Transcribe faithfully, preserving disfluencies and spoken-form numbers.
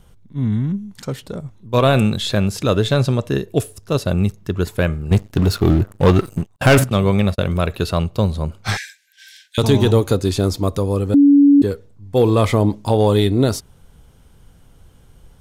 Mm, kanske det. Bara en känsla. Det känns som att det är ofta så här nittio plus fem, nittio plus sju. Och hälften av gångerna så är det Marcus Antonsson. Jag tycker oh. dock att det känns som att det har varit väldigt mycket bollar som har varit inne.